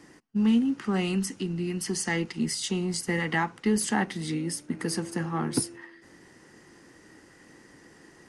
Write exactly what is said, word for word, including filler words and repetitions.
Many Plains Indian societies changed their adaptive strategies because of the horse.